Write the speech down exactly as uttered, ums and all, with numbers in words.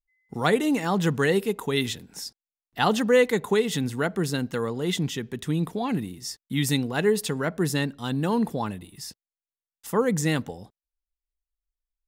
Writing algebraic equations. Algebraic equations represent the relationship between quantities, using letters to represent unknown quantities. For example,